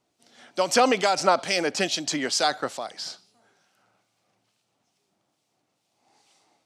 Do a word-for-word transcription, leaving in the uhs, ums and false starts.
Don't tell me God's not paying attention to your sacrifice.